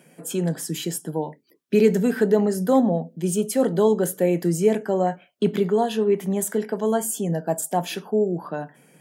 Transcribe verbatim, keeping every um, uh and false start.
их существо. Перед выходом из дому визитер долго стоит у зеркала и приглаживает несколько волосинок, отставших у уха.